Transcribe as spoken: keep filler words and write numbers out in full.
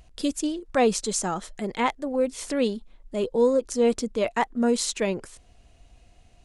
Kitty braced herself, and at the word three, they all exerted their utmost strength.